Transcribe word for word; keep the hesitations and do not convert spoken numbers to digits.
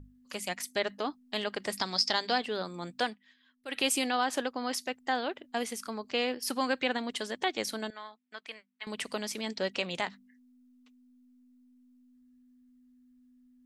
que sea experto en lo que te está mostrando ayuda un montón. Porque si uno va solo como espectador, a veces como que supongo que pierde muchos detalles, uno no, no tiene mucho conocimiento de qué mirar.